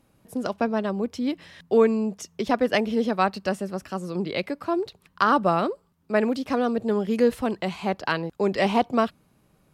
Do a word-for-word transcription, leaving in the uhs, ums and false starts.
Auch bei meiner Mutti. Und ich habe jetzt eigentlich nicht erwartet, dass jetzt was Krasses um die Ecke kommt. Aber meine Mutti kam dann mit einem Riegel von Ahead an. Und Ahead macht